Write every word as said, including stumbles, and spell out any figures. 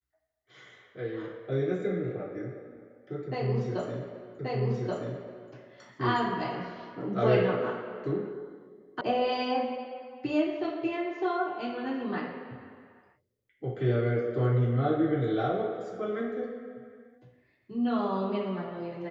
Ey, adivinaste muy rápido. Creo que Te pronuncia gustó, así. Se te pronuncia gustó. así. Sí, A sí. ver, A ver, bueno, a- ¿tú? eh, pienso, pienso en un animal. Ok, a ver, ¿tu animal vive en el agua principalmente? No, mi animal no vive en